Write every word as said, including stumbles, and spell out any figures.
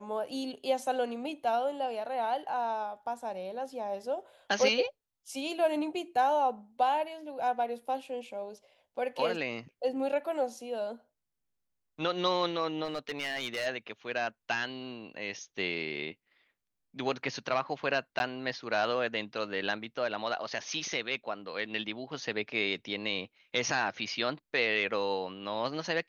Mo- Y, y hasta lo han invitado en la vida real a pasarelas y a eso, porque ¿Así? sí, lo han invitado a varios, lu- a varios fashion shows, porque es, Órale. es muy reconocido. No, no, no, no, no tenía idea de que fuera tan, este, bueno, que su trabajo fuera tan mesurado dentro del ámbito de la moda. O sea, sí se ve cuando en el dibujo se ve que tiene esa afición, pero no, no sabía